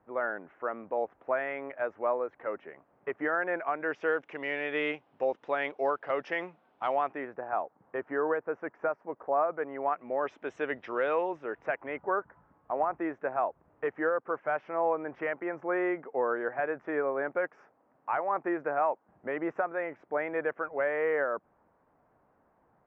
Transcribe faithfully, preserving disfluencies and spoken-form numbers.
learned from both playing as well as coaching. If you're in an underserved community, both playing or coaching, I want these to help. If you're with a successful club and you want more specific drills or technique work, I want these to help. If you're a professional in the Champions League or you're headed to the Olympics, I want these to help. Maybe something explained a different way, or